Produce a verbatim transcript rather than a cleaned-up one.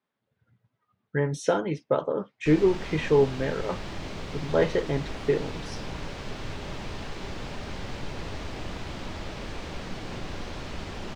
Ramsani's brother Jugal Kishore Mehra would later enter films.